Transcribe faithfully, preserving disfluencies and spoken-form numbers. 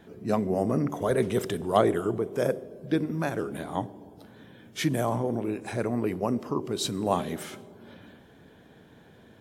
young woman, quite a gifted writer, but that didn't matter now. She now only had only one purpose in life,